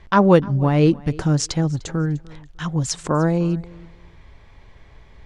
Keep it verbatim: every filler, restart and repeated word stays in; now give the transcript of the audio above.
I wouldn't wait because, tell the truth, I was afraid.